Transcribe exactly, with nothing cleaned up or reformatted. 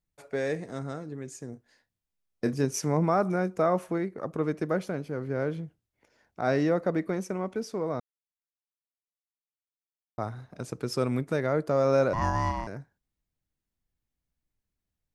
F P R, aham, de medicina. Ele tinha se formado, né, e tal, fui, aproveitei bastante a viagem. Aí eu acabei conhecendo uma pessoa lá. Ah, essa pessoa era muito legal e tal, ela era...